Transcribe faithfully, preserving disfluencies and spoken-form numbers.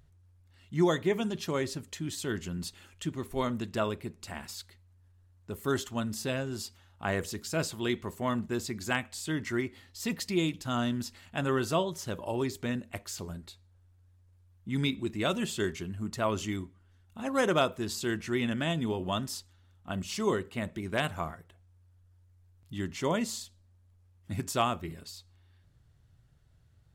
You are given the choice of two surgeons to perform the delicate task. The first one says, I have successfully performed this exact surgery sixty-eight times, and the results have always been excellent. You meet with the other surgeon who tells you, I read about this surgery in a manual once. I'm sure it can't be that hard. Your choice? It's obvious.